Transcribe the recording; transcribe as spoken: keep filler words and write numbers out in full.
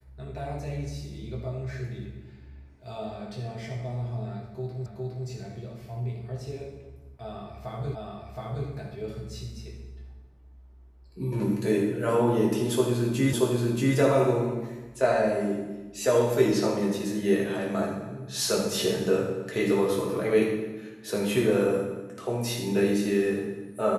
那么大家在一起一个办公室里，呃，这样上班的话呢，沟通沟通起来比较方便，而且呃，反而会呃，反而会感觉很亲切。嗯，对。然后也听说就是居说就是居家办公在消费上面其实也还蛮省钱的，可以这么说对吧？因为省去了通勤的一些呃